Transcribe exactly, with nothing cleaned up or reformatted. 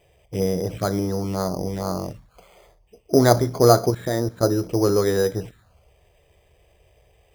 e, e farmi una, una- una piccola coscienza di tutto quello che, che